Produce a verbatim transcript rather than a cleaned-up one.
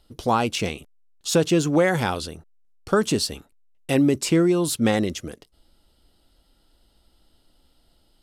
supply chain, such as warehousing, purchasing, and materials management.